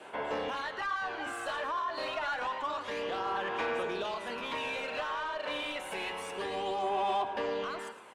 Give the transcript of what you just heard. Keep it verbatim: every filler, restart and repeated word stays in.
Här dansar halkar och torskar, för glasen klirrar i sitt skåp.